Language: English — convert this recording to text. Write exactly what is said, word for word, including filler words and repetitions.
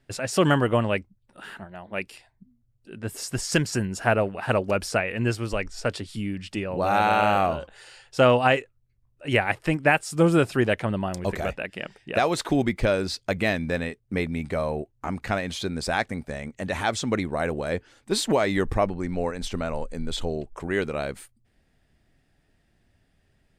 I still remember going to like, I don't know, like the the Simpsons had a had a website, and this was like such a huge deal. Wow. Uh, so I, yeah, I think that's those are the three that come to mind when we okay. think about that camp. Yeah. That was cool because again, then it made me go, I'm kind of interested in this acting thing, and to have somebody right away. This is why you're probably more instrumental in this whole career that I've